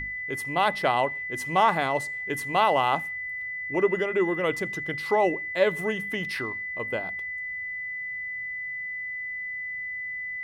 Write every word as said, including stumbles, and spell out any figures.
It's my child. It's my house. It's my life. What are we going to do? We're going to attempt to control every feature of that.